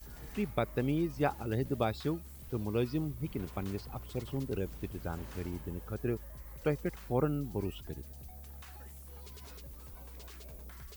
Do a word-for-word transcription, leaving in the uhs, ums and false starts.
تُہۍ بدتمیز یا علیحدٕ باسیٚو تہٕ مُلٲزِم ہٮ۪کہِ نہٕ پنٛنِس افسر سُنٛد رٲبطٕچ زانٛکٲری دِنہٕ خٲطرٕ تۄہہِ پٮ۪ٹھ فوراً بھروسہٕ کٔرِتھ۔